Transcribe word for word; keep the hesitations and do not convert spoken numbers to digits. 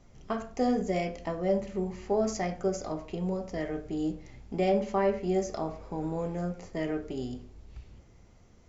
After that I went through four cycles of chemotherapy, then five years of hormonal therapy.